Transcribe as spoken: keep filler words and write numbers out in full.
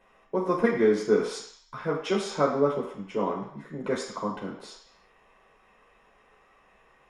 Well, the thing is this. I have just had a letter from John. You can guess the contents.